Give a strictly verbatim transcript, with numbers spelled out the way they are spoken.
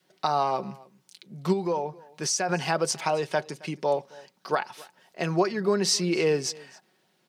um, Google the Seven Habits of Highly Effective People graph. And what you're going to see is